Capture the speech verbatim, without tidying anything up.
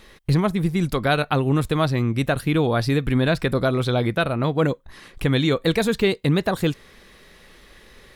Es más difícil tocar algunos temas en Guitar Hero o así de primeras que tocarlos en la guitarra, ¿no? Bueno, que me lío. El caso es que en Metal Hellsinger